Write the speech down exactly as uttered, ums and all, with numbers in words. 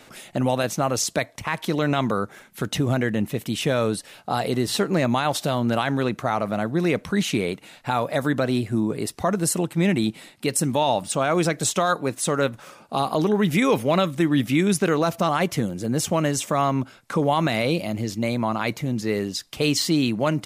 And while that's not a spectacular number for two hundred fifty shows, uh, it is certainly a milestone that I'm really proud of. And I really appreciate how everybody who is part of this little community gets involved. So I always like to start with sort of uh, a little review of one of the reviews that are left on iTunes. And this one is from Kawame, and his name on iTunes is K C one